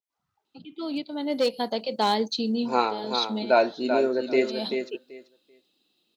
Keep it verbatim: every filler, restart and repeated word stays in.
ये तो ये तो मैंने देखा था कि दालचीनी हाँ होता है हाँ, उसमें। दालचीनी हो गया, तेज ये पत्ते।